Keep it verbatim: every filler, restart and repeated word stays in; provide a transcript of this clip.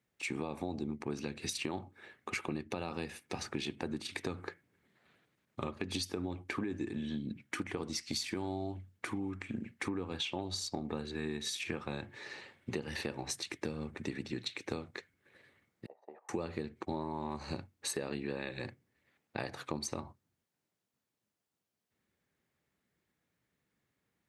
Tu vois, avant de me poser la question, que je connais pas la ref parce que j'ai pas de TikTok. En fait, justement, tous les, toutes leurs discussions, tout, tous leurs échanges sont basés sur euh, des références TikTok, des vidéos TikTok. C'est fou à quel point c'est arrivé à être comme ça.